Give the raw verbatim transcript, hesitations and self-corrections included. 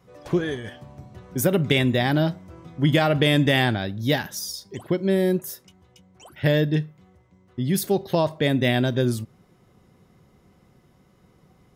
Is that a bandana? We got a bandana. Yes. Equipment. Head. A useful cloth bandana that is